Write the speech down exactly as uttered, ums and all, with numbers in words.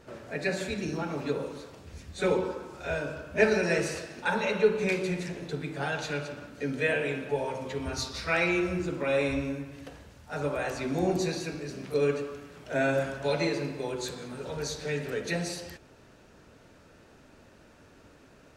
I just feeling one of yours. So, uh, nevertheless, uneducated to be cultured is very important. You must train the brain, otherwise the immune system isn't good, uh, body isn't good, so we must always train the brain. Just